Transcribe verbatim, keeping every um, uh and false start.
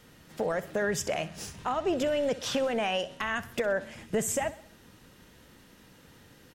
For Thursday. I'll be doing the Q and A after the set